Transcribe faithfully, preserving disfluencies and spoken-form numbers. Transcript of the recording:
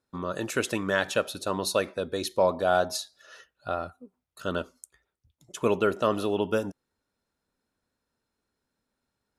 Uh, interesting matchups. It's almost like the baseball gods uh, kind of twiddled their thumbs a little bit.